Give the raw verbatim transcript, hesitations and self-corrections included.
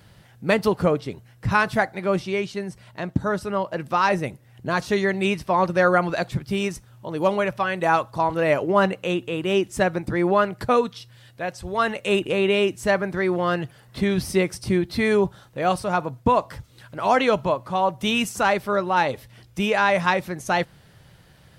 mental coaching, contract negotiations, and personal advising. Not sure your needs fall into their realm of expertise? Only one way to find out. Call them today at one eight eight eight, seven three one, COACH. That's one eight eight eight, seven three one, two six two two. They also have a book, an audio book called Decipher Life. D I hyphen Cipher.